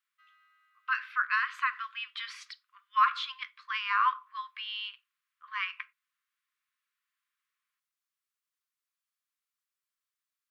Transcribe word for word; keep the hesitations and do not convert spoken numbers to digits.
But for us, I believe just watching it play out will be like